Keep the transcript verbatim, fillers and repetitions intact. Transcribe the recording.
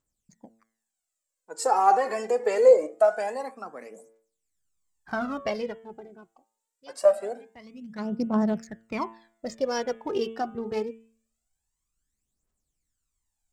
अच्छा, आधे घंटे पहले? इतना पहले रखना पड़ेगा? हाँ हाँ, पहले रखना पड़ेगा आपको। या अच्छा, दस फिर? मिनट पहले भी निकाल के बाहर रख सकते हो। उसके बाद आपको एक कप ब्लूबेरी